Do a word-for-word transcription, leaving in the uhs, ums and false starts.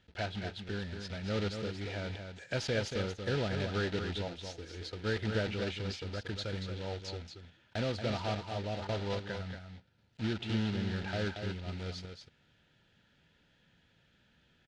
passenger experience. And I noticed that you had S A S, the airline, had very good results lately. So very congratulations to record-setting results. And I know it's been a, hard, a lot of hard work on your team and your entire team on this.